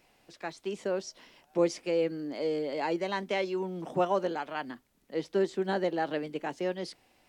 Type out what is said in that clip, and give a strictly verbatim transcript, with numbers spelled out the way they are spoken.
Los castizos, pues que eh, ahí delante hay un juego de la rana. Esto es una de las reivindicaciones